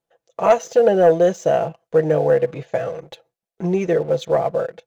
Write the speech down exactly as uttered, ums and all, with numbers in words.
Austin and Alyssa were nowhere to be found. Neither was Robert.